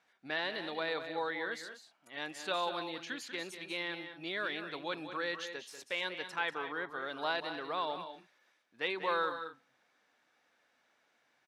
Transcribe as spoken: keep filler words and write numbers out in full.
men in the way of warriors. And so when the Etruscans began nearing the wooden bridge that spanned the Tiber River and led into Rome, they were